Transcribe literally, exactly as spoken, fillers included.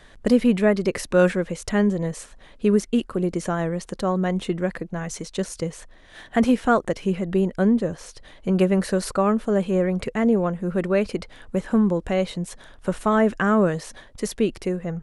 But if he dreaded exposure of his tenderness, he was equally desirous that all men should recognise his justice, and he felt that he had been unjust in giving so scornful a hearing to anyone who had waited with humble patience for five hours to speak to him.